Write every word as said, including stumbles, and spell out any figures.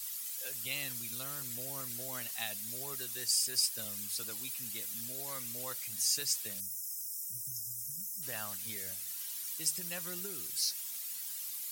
again, we learn more and more and add more to this system so that we can get more and more consistent down here, is to never lose.